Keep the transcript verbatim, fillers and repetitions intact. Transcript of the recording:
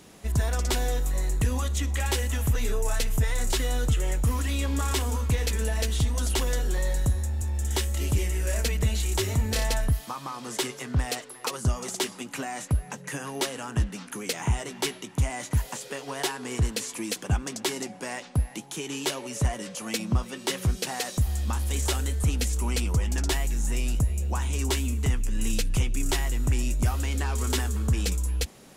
If that I'm living, do what you gotta do for your wife and children. Prove to your mama who gave you life, she was willing to give you everything she didn't have. My mom was getting mad, I was always skipping class. I couldn't wait on a degree, I had to get the cash. I spent what I made in the streets, but I'ma get it back. The kitty always had a dream of a different path. My face on the T V screen or in the magazine. Why hate when you didn't believe? Can't be mad at me, y'all may not remember me,